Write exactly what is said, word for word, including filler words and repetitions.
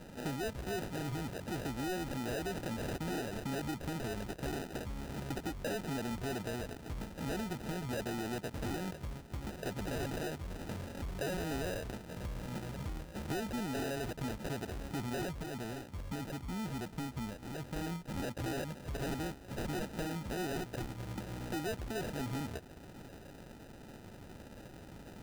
The Red Force one hundred is the really the latest and the smallest mobile printer in the facility. It's the ultimate in portability, ready to print whether you're with a student, at the printer, or on the road. Built-in wireless connectivity with relatively makes it easy to print from the left-hand, left-hand, tablet, smartphone, or laptop. The Red Force one hundred.